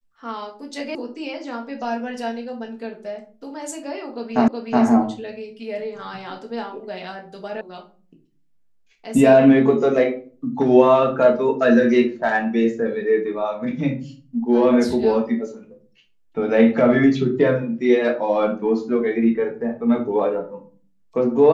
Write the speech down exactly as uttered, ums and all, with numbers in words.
हाँ, कुछ जगह होती है जहाँ पे बार बार जाने का मन करता है। तुम ऐसे गए हो कभी, कभी हाँ ऐसा कुछ हाँ। लगे कि अरे हाँ यहाँ तो मैं आऊंगा यार, दोबारा होगा ऐसे? यार मेरे को तो लाइक गोवा का तो अलग एक फैन बेस है मेरे दिमाग में। गोवा मेरे को अच्छा। बहुत ही पसंद है। तो लाइक कभी भी छुट्टियां मिलती है और दोस्त लोग एग्री करते हैं तो मैं गोवा जाता हूँ। बिकॉज गोवा